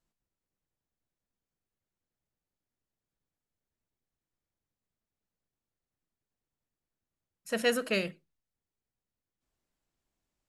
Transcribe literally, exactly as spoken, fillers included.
Você fez o quê?